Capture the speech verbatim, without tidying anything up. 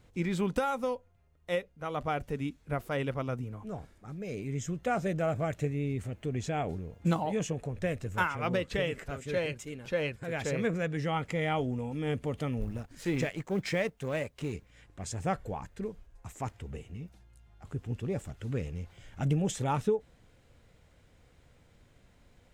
Il risultato è dalla parte di Raffaele Palladino. No, a me il risultato è dalla parte di Fattori Sauro. No. Io sono contento. Ah, vabbè, certo, certo, certo. Ragazzi, certo. A me potrebbe giocare anche a uno, non me importa nulla. Sì. Cioè, il concetto è che passato a quattro ha fatto bene, a quel punto lì ha fatto bene, ha dimostrato